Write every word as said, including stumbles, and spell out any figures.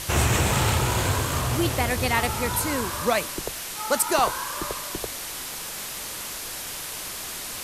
We'd better get out of here too. Right. Let's go.